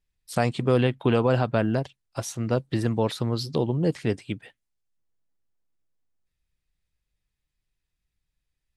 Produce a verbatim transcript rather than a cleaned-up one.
Sanki böyle global haberler aslında bizim borsamızı da olumlu etkiledi gibi.